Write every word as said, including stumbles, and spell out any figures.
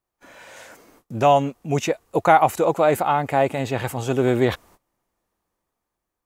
Dan moet je elkaar af en toe ook wel even aankijken en zeggen van zullen we weer